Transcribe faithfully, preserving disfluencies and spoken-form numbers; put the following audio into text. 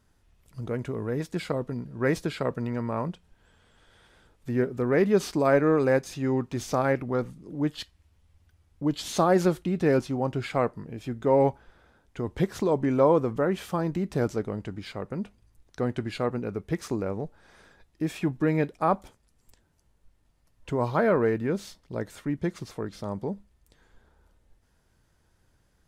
I'm going to erase the sharpen, raise the sharpening amount. The, the radius slider lets you decide with which, which size of details you want to sharpen. If you go to a pixel or below, the very fine details are going to be sharpened, going to be sharpened at the pixel level. If you bring it up to a higher radius, like three pixels for example,